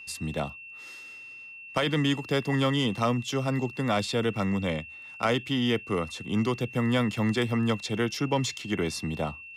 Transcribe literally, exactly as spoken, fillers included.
있습니다. 바이든 미국 대통령이 다음 주 한국 등 아시아를 방문해 아이피이에프, 즉 인도태평양 경제협력체를 출범시키기로 했습니다.